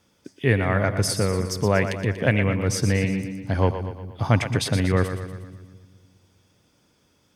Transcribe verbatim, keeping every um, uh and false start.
in our episodes. But like, if anyone listening, I hope one hundred percent of you are